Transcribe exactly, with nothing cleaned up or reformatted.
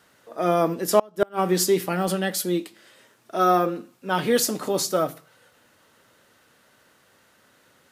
Um, it's all done, obviously. Finals are next week. Um, now, here's some cool stuff.